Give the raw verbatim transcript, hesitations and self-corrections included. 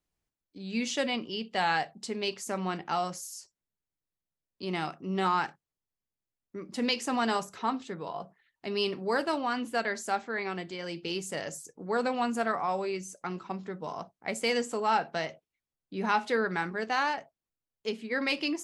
you shouldn't eat that to make someone else, you know, not to make someone else comfortable. I mean, we're the ones that are suffering on a daily basis. We're the ones that are always uncomfortable. I say this a lot, but you have to remember that if you're making